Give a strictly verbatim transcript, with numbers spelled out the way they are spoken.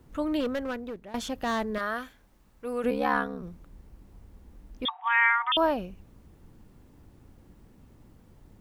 พรุ่งนี้มันวันหยุดราชการนะรู้หรือยังหยุดด้วย